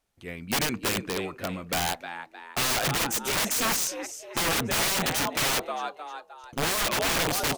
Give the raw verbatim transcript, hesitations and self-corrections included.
game. You didn't think they were coming back. Uh, against Texas, they were bad, but you thought, what was